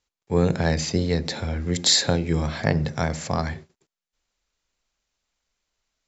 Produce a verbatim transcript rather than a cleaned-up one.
When I see it reach your hand, I find